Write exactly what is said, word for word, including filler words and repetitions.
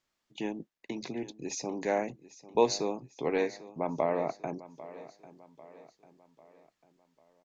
The region includes the Songhai, Bozo, Tuareg, Bambara and